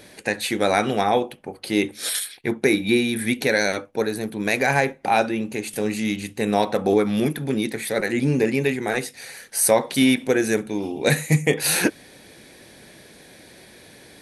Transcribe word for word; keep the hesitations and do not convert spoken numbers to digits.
expectativa lá no alto, porque eu peguei e vi que era, por exemplo, mega hypado em questão de, de ter nota boa. É muito bonita, a história é linda, linda demais. Só que, por exemplo,